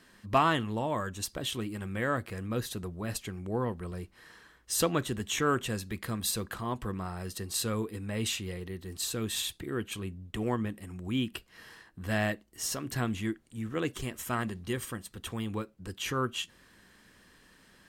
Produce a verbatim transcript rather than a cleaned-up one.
By and large, especially in America and most of the Western world really, so much of the church has become so compromised and so emaciated and so spiritually dormant and weak that sometimes you you really can't find a difference between what the church